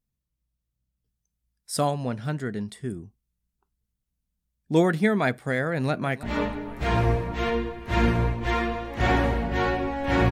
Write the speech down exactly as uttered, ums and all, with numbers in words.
Psalm one hundred two. Lord, hear my prayer, and let my